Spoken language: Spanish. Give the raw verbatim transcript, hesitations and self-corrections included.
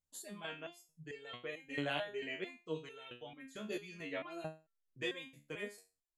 semanas de la, de la, del evento de la convención de Disney llamada D veintitrés,